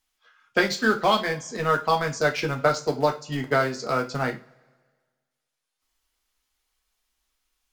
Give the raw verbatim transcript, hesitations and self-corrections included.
Thanks for your comments in our comment section, and best of luck to you guys uh, tonight.